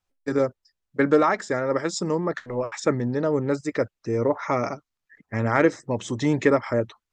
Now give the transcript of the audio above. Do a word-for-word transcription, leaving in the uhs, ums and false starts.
كده. بل بالعكس يعني انا بحس ان هم كانوا احسن مننا، والناس دي كانت روحها يعني عارف مبسوطين كده بحياتهم.